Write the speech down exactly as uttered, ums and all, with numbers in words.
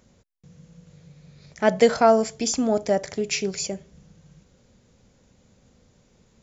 отдыхалов письмо ты отключился